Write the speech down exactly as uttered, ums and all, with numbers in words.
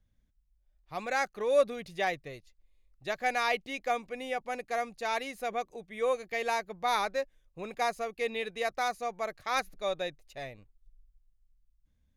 हमरा क्रोध उठि जाइत अछि जखन आईटी कंपनी अपन कर्मचारीसभक उपयोग कयलाक बाद हुनका सभकेँ निर्दयतासँ बर्खास्त कऽ दैत छनि।